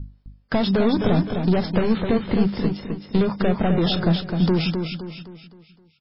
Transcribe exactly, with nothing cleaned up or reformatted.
Каждое утро я встаю в пять тридцать. Легкая пробежка, душ.